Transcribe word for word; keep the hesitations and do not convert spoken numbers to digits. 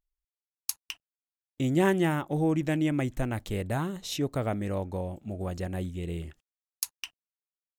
Inyanya ũhũrithanie maita na kenda ciokaga mĩrongo mũgwanja na igĩrĩ.